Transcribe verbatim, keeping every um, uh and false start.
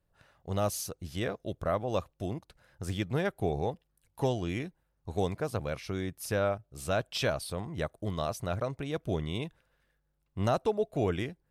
У нас є у правилах пункт, згідно якого, коли гонка завершується за часом, як у нас на Гран-прі Японії, на тому колі